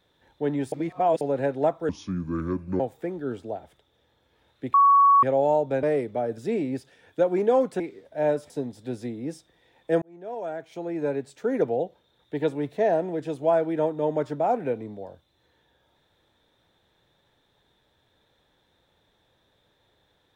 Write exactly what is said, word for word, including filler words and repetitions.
When you saw people that had leprosy, they had no fingers left, because they had all been made by disease that we know today as Parkinson's disease, and we know actually that it's treatable because we can, which is why we don't know much about it anymore.